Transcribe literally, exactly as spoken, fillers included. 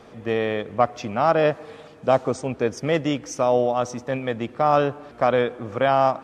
de vaccinare. Dacă sunteți medic sau asistent medical care vrea